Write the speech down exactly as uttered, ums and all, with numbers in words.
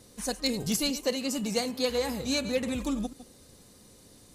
सकते हो, जिसे इस तरीके से डिजाइन किया गया है। ये बेड बिल्कुल